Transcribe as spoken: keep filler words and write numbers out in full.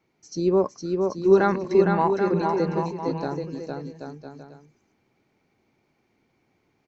Stivo, Stivo, Duran firmò con il tennis di Titan.